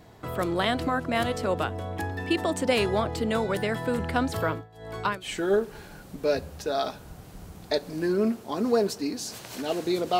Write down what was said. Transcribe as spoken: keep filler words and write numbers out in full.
From Landmark, Manitoba. People today want to know where their food comes from. I'm sure, but uh, at noon on Wednesdays, and that'll be in about